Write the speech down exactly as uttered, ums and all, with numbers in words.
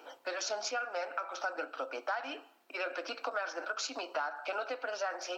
però essencialment al costat del propietari i del petit comerç de proximitat que no té presència